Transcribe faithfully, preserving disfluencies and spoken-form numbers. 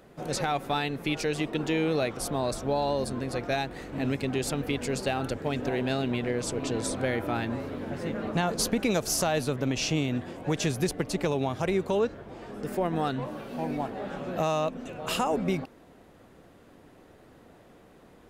is how fine features you can do, like the smallest walls and things like that, and we can do some features down to zero point three millimeters, which is very fine. I see. Now, speaking of size of the machine, which is this particular one, how do you call it? The Form one. Form one. Uh, how big